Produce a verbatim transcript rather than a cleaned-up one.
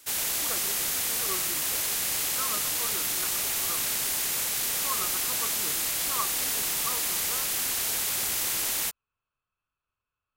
Buradaki ışığı öldüreceğiz. Yanlarda koruyoruz. Sonra da kapatıyoruz. Şu an elimizin altında